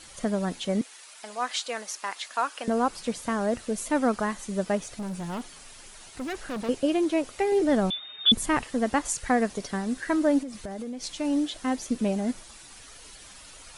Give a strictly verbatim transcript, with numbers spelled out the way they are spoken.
to the luncheon, and washed down a spatchcock and a lobster salad with several glasses of iced moselle, the reprobate ate and drank very little, and sat for the best part of the time crumbling his bread in a strange, absent manner.